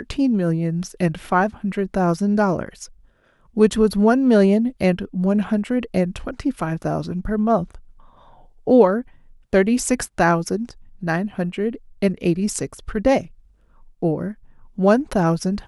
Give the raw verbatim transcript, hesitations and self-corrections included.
thirteen million five hundred thousand dollars, which was one million one hundred twenty-five thousand dollars per month, or thirty-six thousand nine hundred eighty-six dollars per day, or one thousand